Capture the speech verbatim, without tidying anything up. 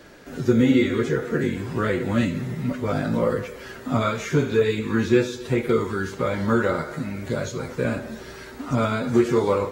The media, which are pretty right-wing by and large, uh, should they resist takeovers by Murdoch and guys like that, uh, which will